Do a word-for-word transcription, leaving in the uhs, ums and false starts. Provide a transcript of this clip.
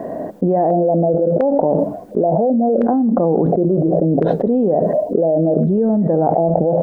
Ja en la mezepoko la homoj ankaŭ utiligis industrie la energion de la akvo